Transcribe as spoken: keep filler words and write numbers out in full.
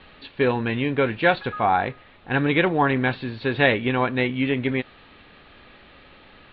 fill menu and go to Justify, and I'm going to get a warning message that says, hey, you know what, Nate, you didn't give me